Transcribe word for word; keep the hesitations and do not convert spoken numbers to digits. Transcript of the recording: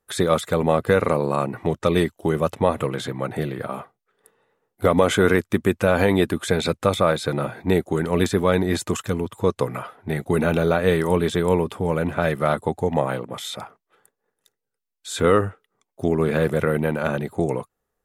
Kaksi askelmaa kerrallaan, mutta liikkuivat mahdollisimman hiljaa. Gamache yritti pitää hengityksensä tasaisena, niin kuin olisi vain istuskellut kotona, niin kuin hänellä ei olisi ollut huolen häivää koko maailmassa. Sir, kuului heiveröinen ääni kuulokkeelle.